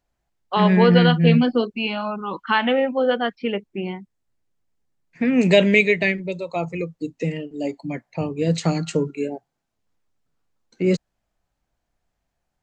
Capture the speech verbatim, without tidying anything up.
और हम्म बहुत ज्यादा हम्म हम्म फेमस होती है और खाने में भी बहुत ज्यादा अच्छी लगती है। हम्म गर्मी के टाइम पे तो काफी लोग पीते हैं, लाइक मट्ठा हो गया, छाछ हो गया। तो ये